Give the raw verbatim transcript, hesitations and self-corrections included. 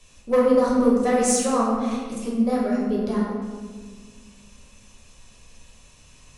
Were we not both very strong, it could never have been done.